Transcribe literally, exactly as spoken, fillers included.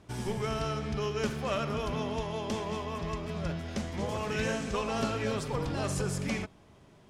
Jugando de farol, muriendo labios por las esquinas.